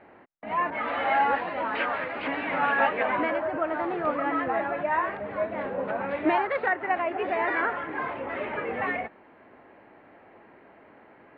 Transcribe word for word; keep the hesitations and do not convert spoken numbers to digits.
मैंने से बोला था नहीं होगा नहीं होगा। मैंने तो शर्त लगाई थी गया ना।